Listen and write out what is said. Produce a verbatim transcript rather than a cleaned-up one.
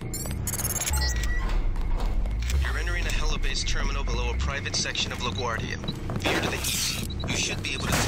You're entering a helibase terminal below a private section of LaGuardia. Veer to the east. You should be able to